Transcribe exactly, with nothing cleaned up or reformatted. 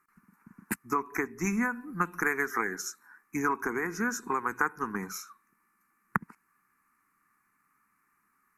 Del que et diguen no et cregues res, i del que veges la meitat només.